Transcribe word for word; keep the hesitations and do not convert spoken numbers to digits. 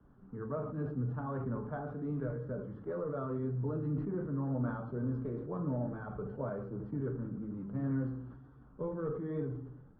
your roughness, metallic, and opacity index as your scalar values, blending two different normal maps, or in this case one normal map but twice with two different U V panners over a period of